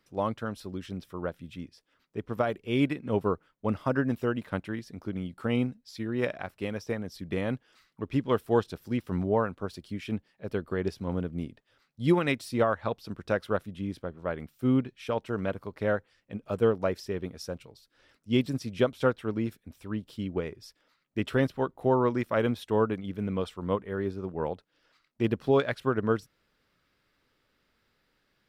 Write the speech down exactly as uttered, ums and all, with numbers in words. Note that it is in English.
long-term solutions for refugees. They provide aid in over one hundred thirty countries, including Ukraine, Syria, Afghanistan, and Sudan, where people are forced to flee from war and persecution at their greatest moment of need. U N H C R helps and protects refugees by providing food, shelter, medical care, and other life-saving essentials. The agency jumpstarts relief in three key ways. They transport core relief items stored in even the most remote areas of the world. They deploy expert emergency